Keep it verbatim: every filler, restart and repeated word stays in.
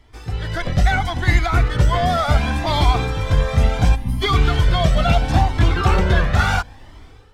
It could never be like it was before. You don't know what I'm talking about.